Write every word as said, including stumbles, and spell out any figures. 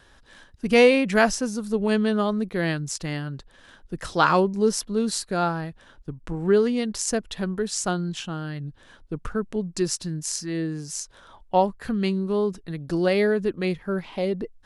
The gay dresses of the women on the grandstand, the cloudless blue sky, the brilliant September sunshine, the purple distances, all commingled in a glare that made her head